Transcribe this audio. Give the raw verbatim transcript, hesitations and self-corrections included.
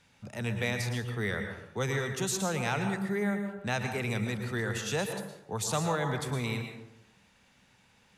and advance in your career. Whether you're just starting out in your career, navigating a mid-career shift, or somewhere in between,